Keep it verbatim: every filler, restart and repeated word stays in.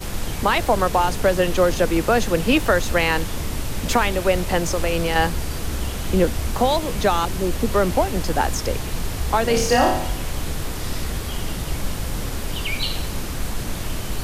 My former boss, President George W. Bush, when he first ran, trying to win Pennsylvania, you know, coal jobs were super important to that state. Are they still?